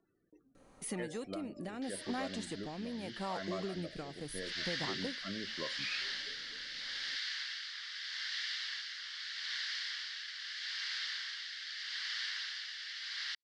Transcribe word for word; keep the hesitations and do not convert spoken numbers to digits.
se međutim danas najčešće pominje kao ugledni profesor, pedagog,